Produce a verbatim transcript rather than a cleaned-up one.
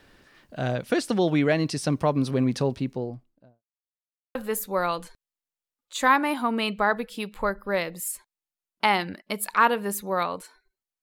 Uh, first of all, we ran into some problems when we told people uh, of this world. Try my homemade barbecue pork ribs. M, it's out of this world.